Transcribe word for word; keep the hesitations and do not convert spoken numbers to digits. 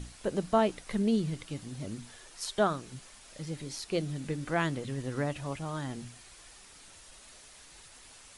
but the bite Camille had given him stung as if his skin had been branded with a red-hot iron.